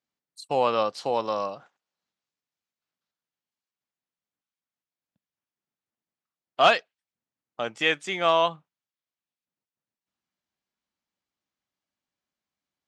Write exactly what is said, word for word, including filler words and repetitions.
错了错了。哎，很接近哦。